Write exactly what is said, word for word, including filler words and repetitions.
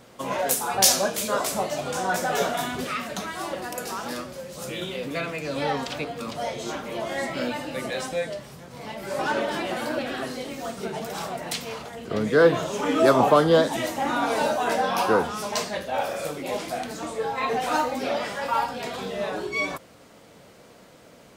Let's not touch it. We're not gonna touch it. We gotta make it a little thick though. Like this thick? Doing good? You having fun yet? Good.